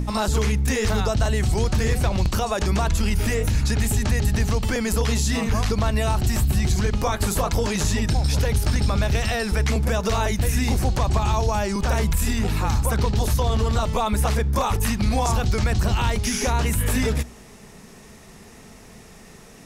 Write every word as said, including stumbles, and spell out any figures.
La majorité, je me dois d'aller voter, faire mon travail de maturité. J'ai décidé d'y développer mes origines de manière artistique, je voulais pas que ce soit trop rigide. Je t'explique, ma mère et elle va être mon père de Haïti. Faut papa Hawaï ou Tahiti. Cinquante pour cent non là-bas mais ça fait partie de moi. Je rêve de mettre un high kick charistique.